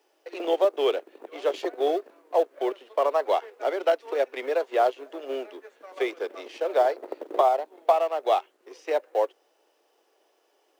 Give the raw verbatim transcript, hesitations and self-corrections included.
inovadora e já chegou ao Porto de Paranaguá. Na verdade, foi a primeira viagem do mundo feita de Xangai para Paranaguá. Esse é Porto